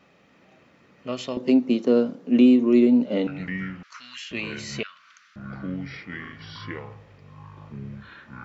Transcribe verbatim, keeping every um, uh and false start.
Law Shopee Peter, Li Ruin and Khoo Sui Xiao.